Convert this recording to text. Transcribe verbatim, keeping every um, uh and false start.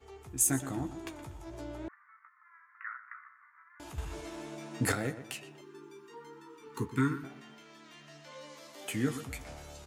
cinquante, grec, copain, turc,